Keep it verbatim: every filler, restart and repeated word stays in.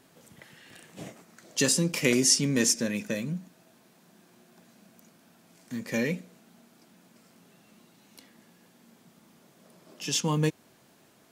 just in case you missed anything. Okay. Just want to make